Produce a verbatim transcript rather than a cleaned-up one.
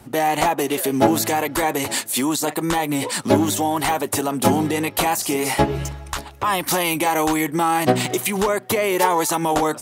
Bad habit, if it moves, gotta grab it. Fuse like a magnet, lose, won't have it till I'm doomed in a casket. I ain't playing, got a weird mind. If you work eight hours, I'ma work